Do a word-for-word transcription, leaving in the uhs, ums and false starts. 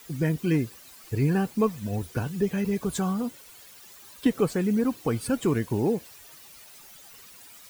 ब्याङ्कले ऋणात्मक मौजदात देखाइरहेको छ। के कसैले मेरो पैसा चोरेको हो?